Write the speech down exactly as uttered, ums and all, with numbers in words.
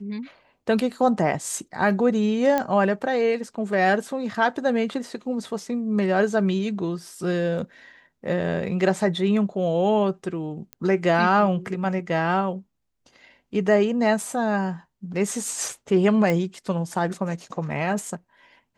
Uhum. Então, o que que acontece? A guria olha pra eles, conversam e rapidamente eles ficam como se fossem melhores amigos, eh, eh, engraçadinho um com o outro, legal, um Uhum. clima legal. E daí, nessa, nesse sistema aí que tu não sabe como é que começa.